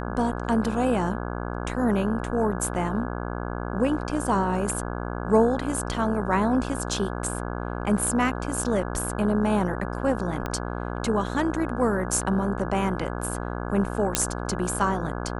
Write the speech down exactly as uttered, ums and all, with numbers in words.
But Andrea, turning towards them, winked his eyes, rolled his tongue around his cheeks, and smacked his lips in a manner equivalent to a hundred words among the bandits when forced to be silent.